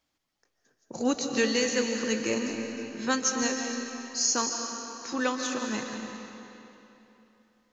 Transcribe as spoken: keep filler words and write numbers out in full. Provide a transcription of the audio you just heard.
Route de Lezaouvreguen, vingt-neuf, cent Poulan-sur-Mer.